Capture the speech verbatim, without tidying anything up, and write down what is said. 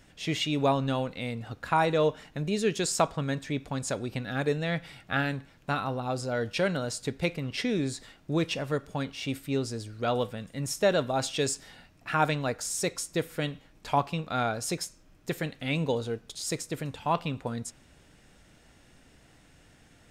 sushi well known in Hokkaido. And these are just supplementary points that we can add in there, and that allows our journalist to pick and choose whichever point she feels is relevant, instead of us just having like six different talking uh six different angles or six different talking points.